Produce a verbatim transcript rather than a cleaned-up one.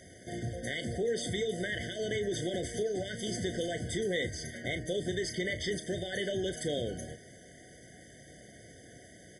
At Coors Field, Matt Holliday was one of four Rockies to collect two hits, and both of his connections provided a lift home.